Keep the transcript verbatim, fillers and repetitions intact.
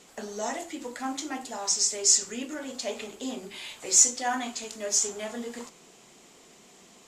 A lot of people come to my classes, they're cerebrally taken in, they sit down and take notes, they never look at